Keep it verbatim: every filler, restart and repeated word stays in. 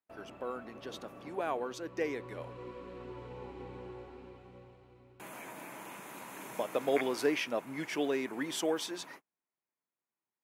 Burned in just a few hours a day ago. But the mobilization of mutual aid resources